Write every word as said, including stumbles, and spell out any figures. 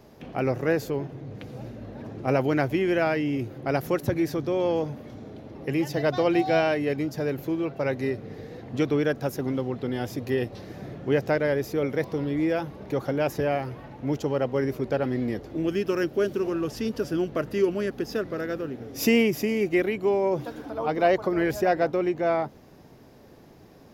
a los rezos, a las buenas vibras y a la fuerza que hizo todo el hincha Católica y el hincha del fútbol para que yo tuviera esta segunda oportunidad. Así que voy a estar agradecido el resto de mi vida, que ojalá sea mucho para poder disfrutar a mis nietos. Un bonito reencuentro con los hinchas en un partido muy especial para Católica. Sí, sí, qué rico. Agradezco a la Universidad Católica